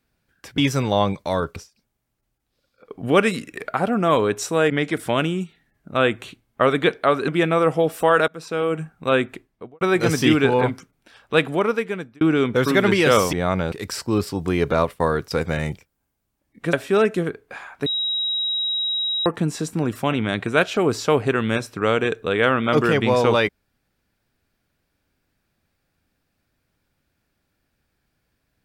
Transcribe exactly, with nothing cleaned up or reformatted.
season long arcs. What do you, I don't know. It's like, make it funny. Like, are they good? Are there be another whole fart episode? Like, what are they going to do to? Imp- like, what are they going to do to improve? There's going to the be show? a, to be honest, exclusively about farts. I think because I feel like if they more consistently funny, man. Because that show was so hit or miss throughout it. Like, I remember okay, it being well, so like.